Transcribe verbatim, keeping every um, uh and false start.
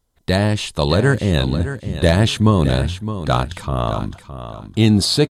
dash the letter N dash Mona dot com. In six